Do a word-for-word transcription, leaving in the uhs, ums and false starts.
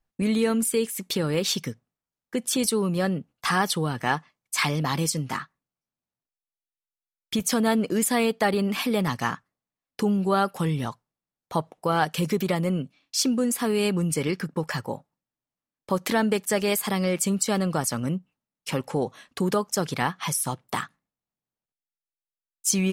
윌리엄 세익스피어의 희극 끝이 좋으면 다 좋아가 잘 말해준다. 비천한 의사의 딸인 헬레나가 돈과 권력, 법과 계급이라는 신분사회의 문제를 극복하고 버트람 백작의 사랑을 쟁취하는 과정은 결코 도덕적이라 할 수 없다. 지휘